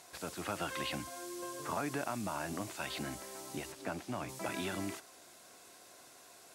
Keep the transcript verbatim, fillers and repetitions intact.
zu verwirklichen. Freude am Malen und Zeichnen. Jetzt ganz neu bei Ihrem